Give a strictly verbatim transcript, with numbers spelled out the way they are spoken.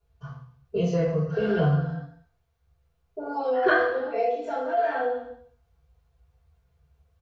이제 곧 일 년. 우와, 너무 애기잖아.